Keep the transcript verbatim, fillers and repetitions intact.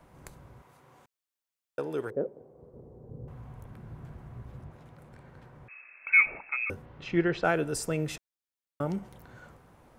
The lubricant. Shooter side of the slingshot.